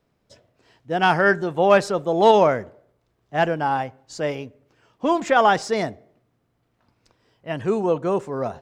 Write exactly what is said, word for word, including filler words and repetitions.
Then I heard the voice of the Lord, Adonai, saying, Whom shall I send? And who will go for us?